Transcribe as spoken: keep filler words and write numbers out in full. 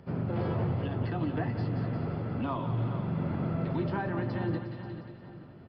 You're not coming back, sir? No. If we try to return to...